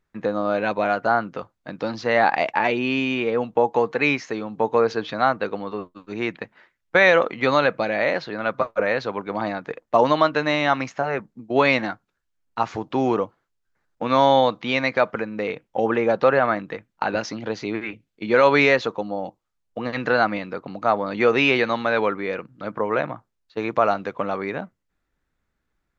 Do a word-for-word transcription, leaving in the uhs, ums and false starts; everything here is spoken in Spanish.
no era para tanto. Entonces a- ahí es un poco triste y un poco decepcionante, como tú tú dijiste. Pero yo no le paré a eso, yo no le paré a eso, porque imagínate, para uno mantener amistades buenas a futuro, uno tiene que aprender obligatoriamente a dar sin recibir. Y yo lo vi eso como un entrenamiento, como que, ah, bueno, yo di, ellos no me devolvieron, no hay problema, seguí para adelante con la vida.